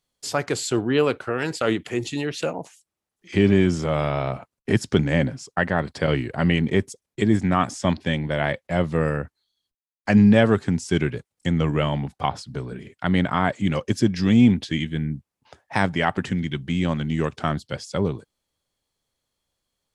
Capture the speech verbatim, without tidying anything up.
It's like a surreal occurrence. Are you pinching yourself? It is, uh, it's bananas. I got to tell you. I mean, it's, it is not something that I ever, I never considered it in the realm of possibility. I mean, I, you know, it's a dream to even have the opportunity to be on the New York Times bestseller list.